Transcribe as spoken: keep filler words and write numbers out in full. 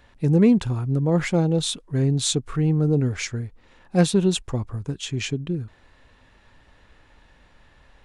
In the meantime, the Marchioness reigns supreme in the nursery, as it is proper that she should do.